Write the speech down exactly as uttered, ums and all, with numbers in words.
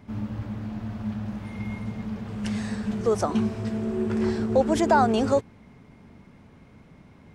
陆总，我不知道您和